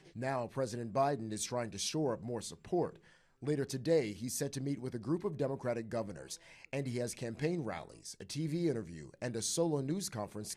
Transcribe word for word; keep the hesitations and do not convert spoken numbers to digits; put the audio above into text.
Now President Biden is trying to shore up more support. Later today, he's set to meet with a group of Democratic governors, and he has campaign rallies, a T V interview, and a solo news conference